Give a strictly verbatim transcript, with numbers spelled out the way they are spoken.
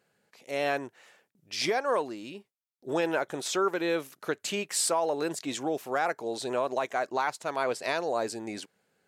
And generally, when a conservative critiques Saul Alinsky's Rule for Radicals, you know, like I, last time I was analyzing these,